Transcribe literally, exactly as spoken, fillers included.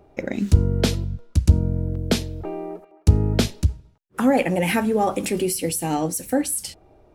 All right, I'm going to have you all introduce yourselves first.